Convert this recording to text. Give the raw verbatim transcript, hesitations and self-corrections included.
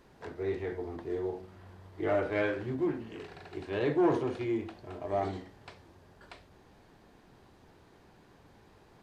per prese come dicevo, il Ferragosto sì, avanti.